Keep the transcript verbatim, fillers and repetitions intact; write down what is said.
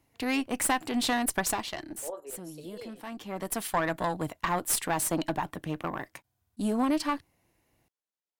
accept insurance for sessions, so you can find care that's affordable without stressing about the paperwork. You want to talk